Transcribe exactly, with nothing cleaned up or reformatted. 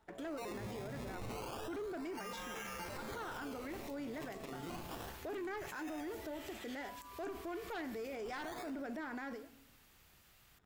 ஒரு நதியோர கிராமம். குடும்பமே வைஷ்ணவம். அப்பா அங்க உள்ள கோயில்ல வேலைப்பாங்க. ஒரு நாள் அங்க உள்ள தோட்டத்துல ஒரு பொன் குழந்தைய யாரோ கொண்டு வந்து அனாதை